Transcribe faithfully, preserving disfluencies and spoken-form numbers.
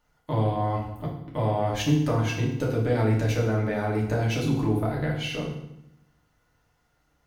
A, a, a snitt, a snitt, tehát a beállítás ellen beállítás az ugróvágással.